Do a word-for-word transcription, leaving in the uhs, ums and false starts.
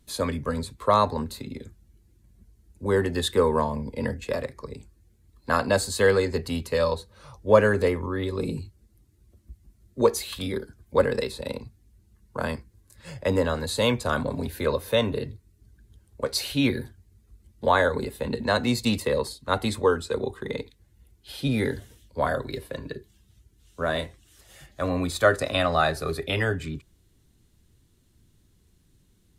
somebody brings a problem to you. Where did this go wrong energetically? Not necessarily the details. What are they really, what's here? What are they saying, right? And then on the same time, when we feel offended, what's here? Why are we offended? Not these details, not these words that we'll create. Here, why are we offended, right? And when we start to analyze those energy